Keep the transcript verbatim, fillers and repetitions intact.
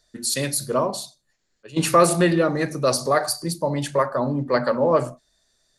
oitocentos graus. A gente faz o esmerilhamento das placas, principalmente placa um e placa nove,